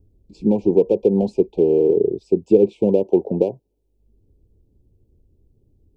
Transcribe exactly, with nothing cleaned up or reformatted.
Effectivement, je ne vois pas tellement cette, euh, cette direction-là pour le combat.